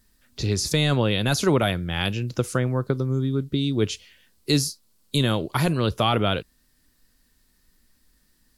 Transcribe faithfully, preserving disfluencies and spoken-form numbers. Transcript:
to his family. And that's sort of what I imagined the framework of the movie would be, which is, you know, I hadn't really thought about it.